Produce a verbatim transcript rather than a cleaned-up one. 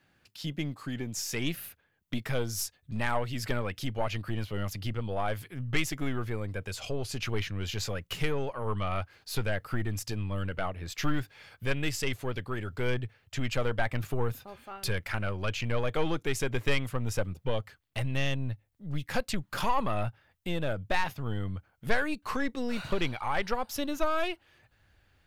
keeping Credence safe because now he's going to like keep watching Credence, but he wants to keep him alive, basically revealing that this whole situation was just to like kill Irma so that Credence didn't learn about his truth. Then they say for the greater good to each other back and forth oh, to kind of let you know like, oh, look, they said the thing from the seventh book. And then we cut to Kama in a bathroom, very creepily putting eye drops in his eye.